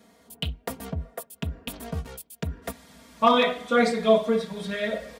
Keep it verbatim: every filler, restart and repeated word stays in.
Hi, Jason at Golf Principles here.